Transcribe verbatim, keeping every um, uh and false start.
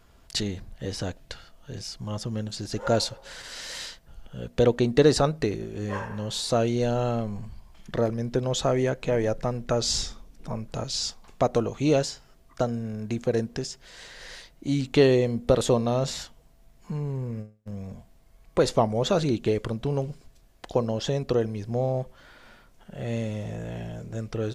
Sí, exacto. Es más o menos ese caso. Eh, pero qué interesante. Eh, no sabía, realmente no sabía que había tantas, tantas patologías tan diferentes y que en personas mm, pues famosas y que de pronto uno conoce dentro del mismo, eh, dentro de